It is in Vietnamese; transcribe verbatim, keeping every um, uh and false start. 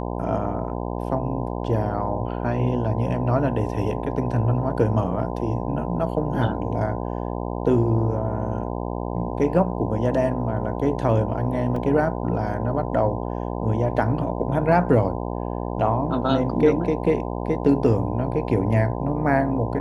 uh, phong trào hay là như em nói là để thể hiện cái tinh thần văn hóa cởi mở á, thì nó nó không hẳn là từ uh, cái gốc của người da đen, mà là cái thời mà anh nghe mấy cái rap là nó bắt đầu người da trắng họ cũng hát rap rồi đó. À, vâng, nên cũng cái đúng đấy. cái cái cái tư tưởng nó, cái kiểu nhạc nó mang một cái